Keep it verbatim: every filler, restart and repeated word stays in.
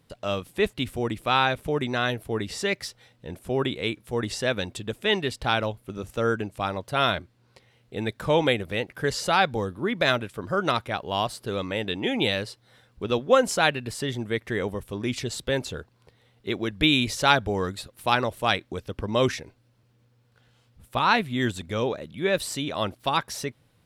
of fifty forty-five, forty-nine forty-six, and forty-eight forty-seven to defend his title for the third and final time. In the co-main event, Cris Cyborg rebounded from her knockout loss to Amanda Nunes with a one-sided decision victory over Felicia Spencer. It would be Cyborg's final fight with the promotion. Five years ago at U F C on Fox six,